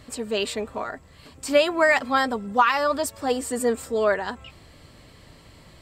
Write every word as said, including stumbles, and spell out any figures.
Conservation Corps. Today we're at one of the wildest places in Florida.